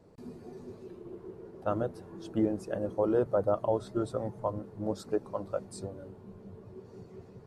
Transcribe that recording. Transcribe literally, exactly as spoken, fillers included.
Damit spielen sie eine Rolle bei der Auslösung von Muskelkontraktionen.